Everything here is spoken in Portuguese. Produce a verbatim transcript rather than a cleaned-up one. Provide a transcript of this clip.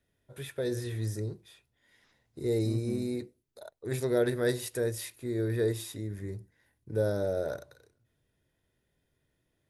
para os países vizinhos. E Uhum. aí, os lugares mais distantes que eu já estive da,